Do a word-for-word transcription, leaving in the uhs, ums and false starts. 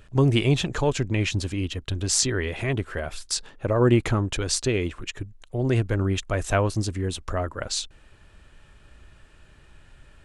Among the ancient cultured nations of Egypt and Assyria, handicrafts had already come to a stage which could only have been reached by thousands of years of progress.